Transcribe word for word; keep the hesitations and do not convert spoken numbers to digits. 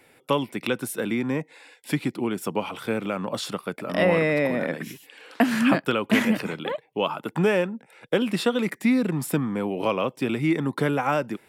طلتك لا تسأليني فيك تقولي صباح الخير لأنه أشرقت الأنوار بتكون علي حتى لو كان آخر الليل. واحد. اثنين، قلتي شغلة كتير مسمة وغلط يلي هي إنه كالعادة